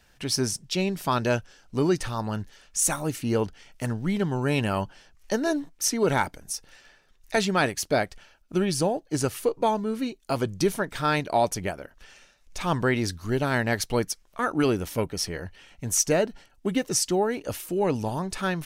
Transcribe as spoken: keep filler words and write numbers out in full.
Actresses Jane Fonda, Lily Tomlin, Sally Field, and Rita Moreno, and then see what happens. As you might expect, the result is a football movie of a different kind altogether. Tom Brady's gridiron exploits aren't really the focus here. Instead, we get the story of four longtime